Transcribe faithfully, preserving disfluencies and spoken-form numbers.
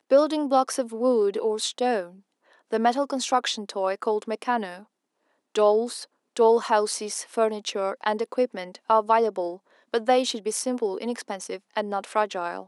building blocks of wood or stone, the metal construction toy called Meccano. Dolls, doll houses, furniture, and equipment are valuable, but they should be simple, inexpensive, and not fragile.